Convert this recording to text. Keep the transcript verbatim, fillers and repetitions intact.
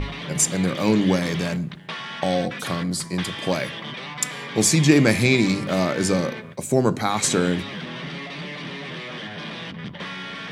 and in their own way then all comes into play. Well, C J Mahaney uh, is a, a former pastor, and